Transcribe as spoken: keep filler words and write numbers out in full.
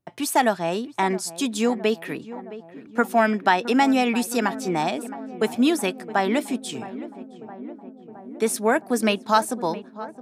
Puce à l'oreille and Studio Bakery, performed by Emmanuel Lucier Martinez, with music by Le Futur. This work was made possible